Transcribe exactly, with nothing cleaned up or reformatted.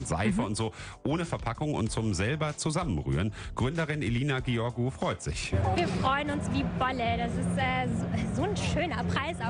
Seife mhm. und so, ohne Verpackung und zum selber zusammenrühren. Gründerin Elina Georgu freut sich. Wir freuen uns wie Bolle. Das ist äh, so ein schöner Preis.